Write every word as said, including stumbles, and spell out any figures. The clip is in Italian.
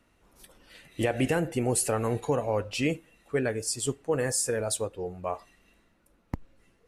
Gli abitanti mostrano ancora oggi quella che si suppone essere la sua tomba.